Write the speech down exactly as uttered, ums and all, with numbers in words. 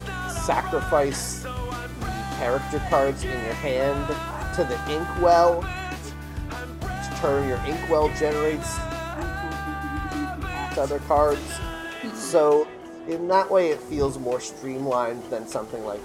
sacrifice the character cards in your hand to the inkwell. Each turn, your inkwell generates other cards. So in that way, it feels more streamlined than something like